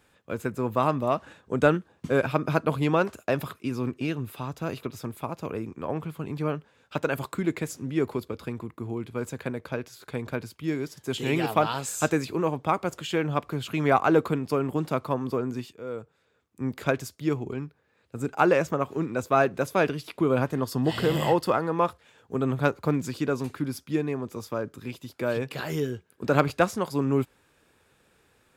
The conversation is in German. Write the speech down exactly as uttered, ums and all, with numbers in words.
weil es halt so warm war. Und dann äh, haben, hat noch jemand, einfach so ein Ehrenvater, ich glaube, das war ein Vater oder irgendein Onkel von irgendjemandem, hat dann einfach kühle Kästen Bier kurz bei Trinkgut geholt, weil es ja keine kaltes, kein kaltes Bier ist. Ist der schnell Digga, hingefahren, was? Hat er sich unten auf den Parkplatz gestellt und hat geschrieben, ja, alle können, sollen runterkommen, sollen sich äh, ein kaltes Bier holen. Dann sind alle erstmal nach unten. Das war halt, das war halt richtig cool, weil er hat ja noch so Mucke im Auto angemacht und dann kann, konnte sich jeder so ein kühles Bier nehmen und das war halt richtig geil. Geil. Und dann habe ich das noch so null